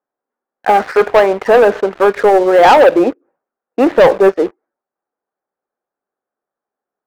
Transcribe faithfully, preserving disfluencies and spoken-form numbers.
After playing tennis in virtual reality, he felt dizzy.